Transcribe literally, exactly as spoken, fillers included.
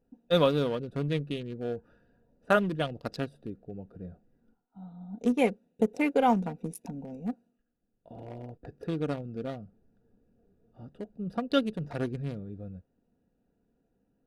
네, 맞아요. 완전 전쟁 게임이고 사람들이랑도 같이 할 수도 있고 막 그래요. 아, 이게 배틀그라운드랑 비슷한 거예요? 어, 배틀그라운드랑 아, 조금 성격이 좀 다르긴 해요, 이거는.